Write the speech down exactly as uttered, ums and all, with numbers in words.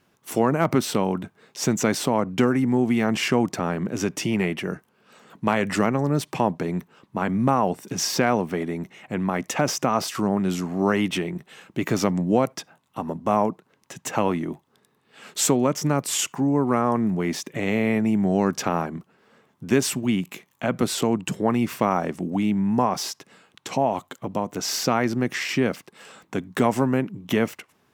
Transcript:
for an episode since I saw a dirty movie on Showtime as a teenager. My adrenaline is pumping, my mouth is salivating, and my testosterone is raging because of what I'm about to tell you. So let's not screw around and waste any more time. This week, episode twenty-five, we must talk about the seismic shift the government gift